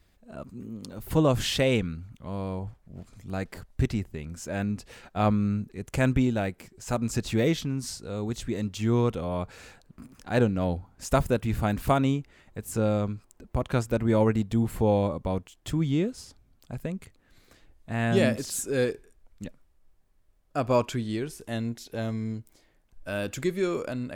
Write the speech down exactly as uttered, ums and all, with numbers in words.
um, full of shame or like pity things, and um, it can be like sudden situations uh, which we endured, or I don't know, stuff that we find funny. It's a podcast that we already do for about two years, I think. And yeah, it's uh, yeah about two years. And um, uh, to give you an